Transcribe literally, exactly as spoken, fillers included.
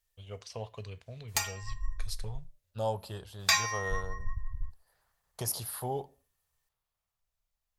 Il va pas savoir quoi de répondre. Il va dire, vas-y, casse-toi. Non, ok, je vais dire. euh, Qu'est-ce qu'il faut